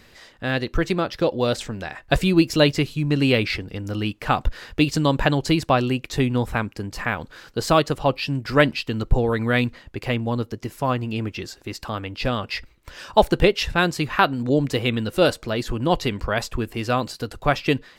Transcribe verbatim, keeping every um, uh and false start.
And it pretty much got worse from there. A few weeks later, humiliation in the League Cup, beaten on penalties by League Two Northampton Town. The sight of Hodgson drenched in the pouring rain became one of the defining images of his time in charge. Off the pitch, fans who hadn't warmed to him in the first place were not impressed with his answer to the question,